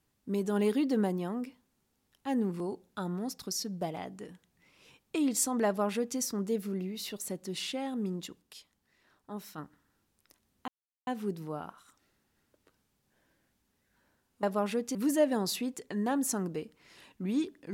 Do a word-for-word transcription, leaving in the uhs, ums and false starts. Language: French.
Mais dans les rues de Manyang, à nouveau, un monstre se balade. Et il semble avoir jeté son dévolu sur cette chère Minjuk. Enfin, à vous de voir. Avoir jeté. Vous avez ensuite Nam Sang-bae. Lui,